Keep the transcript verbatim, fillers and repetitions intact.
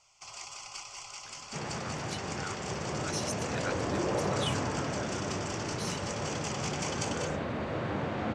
Effectivement, on va assister à des démonstrations, heu, aussi.